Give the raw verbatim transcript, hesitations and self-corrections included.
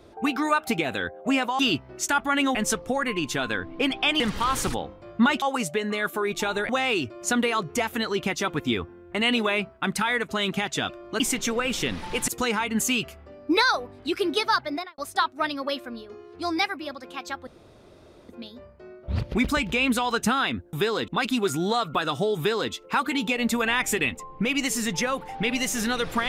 We grew up together. We have all stopped running away and supported each other in any impossible. Mike's always been there for each other. Way, someday I'll definitely catch up with you. And anyway, I'm tired of playing catch up. Let's situation. It's play hide and seek. No, you can give up and then I will stop running away from you. You'll never be able to catch up with me. We played games all the time. Village. Mikey was loved by the whole village. How could he get into an accident? Maybe this is a joke. Maybe this is another prank.